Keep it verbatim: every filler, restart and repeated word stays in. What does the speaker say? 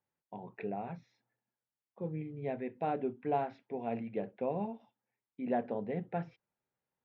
En classe, comme il n'y avait pas de place pour Alligator, il attendait patiemment.